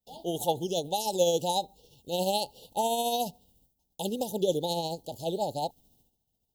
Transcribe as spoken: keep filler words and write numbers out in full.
โอ้ขอบคุณอย่างมากเลยครับนะฮะอ่าอันนี้มาคนเดียวหรือมากับใครหรือเปล่าครับ